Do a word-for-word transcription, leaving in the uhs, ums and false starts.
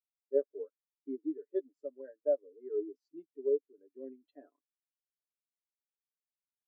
Therefore, he is either hidden somewhere in Beverly or he has sneaked away to an adjoining town.